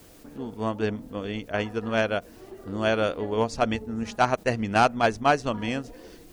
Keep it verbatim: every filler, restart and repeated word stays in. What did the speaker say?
ainda não era, não era, o orçamento não estava terminado, mas mais ou menos